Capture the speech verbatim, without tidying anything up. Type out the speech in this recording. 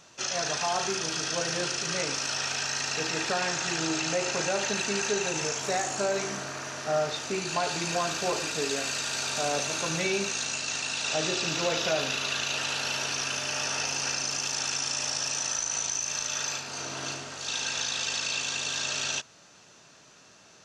As a hobby, which is what it is to me. If you're trying to make production pieces and your stack cutting, uh, speed might be more important to you. Uh, but for me, I just enjoy cutting.